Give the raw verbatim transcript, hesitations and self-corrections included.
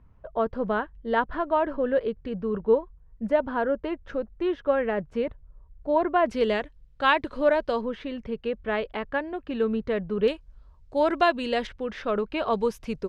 অথবা লাফাগড় হল একটি দুর্গ যা ভারতের ছত্তিশগড় রাজ্যের কোরবা জেলার কাঠঘোরা তহসিল থেকে প্রায় একান্ন কিলোমিটার দূরে কোরবা বিলাসপুর সড়কে অবস্থিত।